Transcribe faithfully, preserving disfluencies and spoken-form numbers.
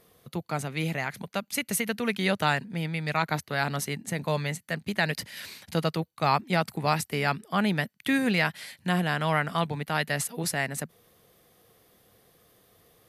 tukkansa vihreäksi, mutta sitten siitä tulikin jotain, mihin Mimmi rakastui ja hän on sen koommin sitten pitänyt tuota tukkaa jatkuvasti ja anime-tyyliä nähdään Noran albumitaiteessa usein ja se